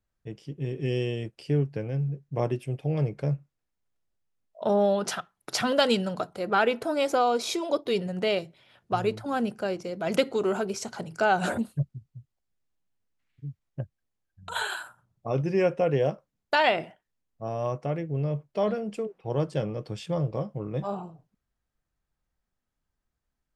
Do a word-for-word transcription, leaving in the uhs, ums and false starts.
애, 키, 애, 애 키울 때는 말이 좀 통하니까. 어, 장, 장단이 있는 것 같아. 말이 통해서 쉬운 것도 있는데, 말이 음, 통하니까 이제 말대꾸를 하기 시작하니까. 아들이야, 딸이야? 딸, 아, 딸이구나. 딸은 좀 덜하지 않나? 더 심한가? 원래? 어,